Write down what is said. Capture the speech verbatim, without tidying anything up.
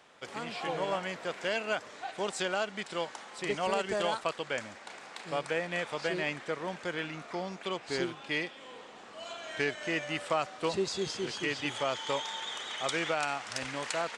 Finisce ancora nuovamente a terra, forse l'arbitro, sì, no, l'arbitro ha fatto bene, fa bene, fa bene sì. a interrompere l'incontro perché, sì. perché di fatto, sì, sì, sì, perché sì, di sì. fatto aveva notato